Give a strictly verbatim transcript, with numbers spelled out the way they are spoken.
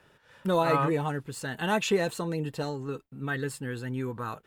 No, I agree one hundred percent. And actually, I have something to tell the, my listeners and you about.